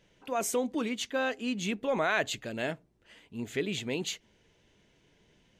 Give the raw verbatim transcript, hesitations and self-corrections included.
atuação política e diplomática, né? Infelizmente,